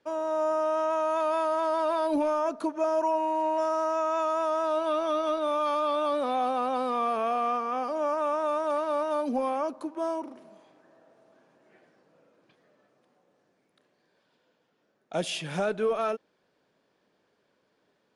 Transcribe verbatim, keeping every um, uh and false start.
الله أكبر الله أكبر أشهد أن